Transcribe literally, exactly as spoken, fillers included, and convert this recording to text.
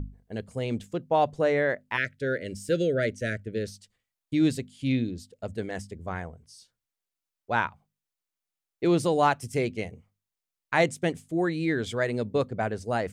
an acclaimed football player, actor, and civil rights activist, he was accused of domestic violence. Wow. It was a lot to take in. I had spent four years writing a book about his life,